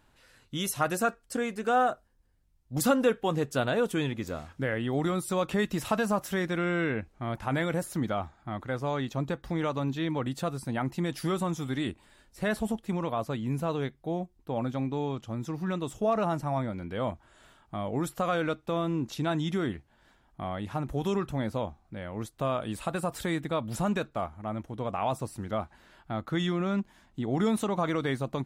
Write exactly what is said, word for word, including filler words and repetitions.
이 사 대 사 트레이드가 무산될 뻔했잖아요, 조현일 기자. 네, 이 오리온스와 케이티 사 대 사 트레이드를 어, 단행을 했습니다. 어, 그래서 이 전태풍이라든지 뭐 리차드슨 양 팀의 주요 선수들이 새 소속팀으로 가서 인사도 했고 또 어느 정도 전술 훈련도 소화를 한 상황이었는데요. 어, 올스타가 열렸던 지난 일요일 어, 이 한 보도를 통해서 네, 올스타 이 사 대 사 트레이드가 무산됐다라는 보도가 나왔었습니다. 어, 그 이유는 이 오리온스로 가기로 돼 있었던